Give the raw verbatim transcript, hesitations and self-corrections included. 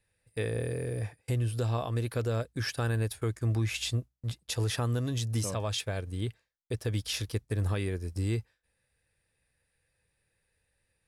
Ee, henüz daha Amerika'da üç tane network'ün bu iş için çalışanlarının ciddi Doğru. savaş verdiği ve tabii ki şirketlerin hayır dediği